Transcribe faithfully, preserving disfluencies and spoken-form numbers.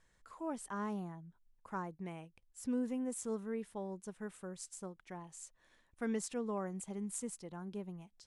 "Course I am," cried Meg, smoothing the silvery folds of her first silk dress, for Mister Lawrence had insisted on giving it.